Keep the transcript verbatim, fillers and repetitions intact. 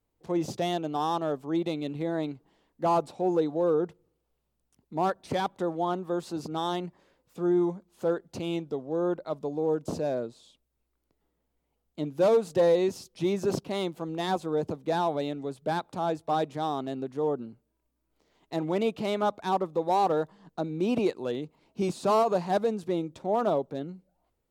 Please stand in the honor of reading and hearing God's holy word. Mark chapter one, verses nine through thirteen, the word of the Lord says, "In those days Jesus came from Nazareth of Galilee and was baptized by John in the Jordan. And when he came up out of the water, immediately he saw the heavens being torn open,